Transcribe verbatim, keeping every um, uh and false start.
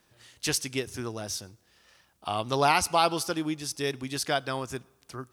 just to get through the lesson. Um, the last Bible study we just did, we just got done with it th-